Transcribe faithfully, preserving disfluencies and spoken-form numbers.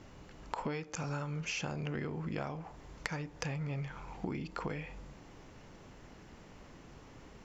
Kue talam shan riu yao kai tang and hui kue.